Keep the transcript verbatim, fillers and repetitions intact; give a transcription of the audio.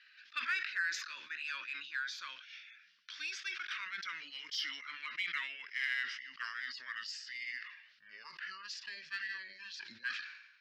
put my Periscope video in here, so please leave a comment down below too and let me know if you guys want to see more Periscope videos with